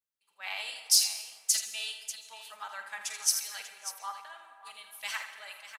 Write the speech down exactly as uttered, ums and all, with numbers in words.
way to to make people from other countries feel like we don't want them when in fact like